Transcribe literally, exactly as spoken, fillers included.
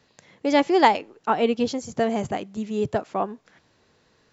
which I feel like our education system has like deviated from